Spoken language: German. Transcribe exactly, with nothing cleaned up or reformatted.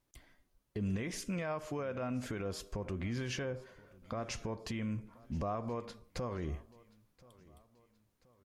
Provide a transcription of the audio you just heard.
Im nächsten Jahr fuhr er dann für das portugiesische Radsportteam Barbot Torrie.